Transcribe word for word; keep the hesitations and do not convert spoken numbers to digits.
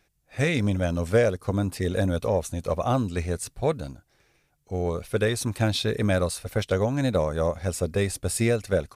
Hej min vän och välkommen till ännu ett avsnitt av Andlighetspodden. Och för dig som kanske är med oss för första gången idag, jag hälsar dig speciellt välkommen.